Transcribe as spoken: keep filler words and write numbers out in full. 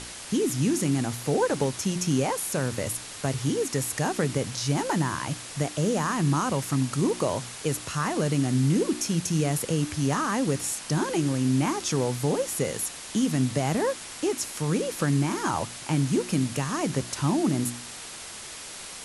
He's using an affordable T T S service, but he's discovered that Gemini, the A I model from Google, is piloting a new T T S A P I with stunningly natural voices. Even better, it's free for now, and you can guide the tone and